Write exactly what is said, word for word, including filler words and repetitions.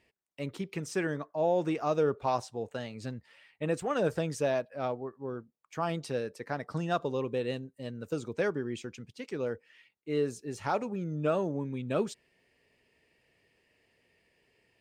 and keep considering all the other possible things. And, and it's one of the things that uh, we're, we're trying to, to kind of clean up a little bit in, in the physical therapy research in particular is, is how do we know when we know